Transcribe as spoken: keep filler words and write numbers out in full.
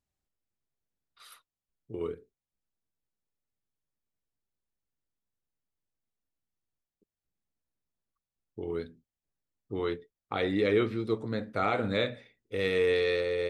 Foi. Foi. Foi. Aí, aí eu vi o documentário, né?